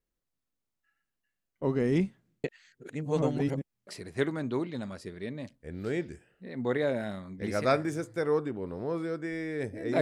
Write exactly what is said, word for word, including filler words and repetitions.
Οκ. Θέλουμε το ούλοι να μας ευρύνει. Εννοείται. Εκατάντησε στερεότυπο όμως, διότι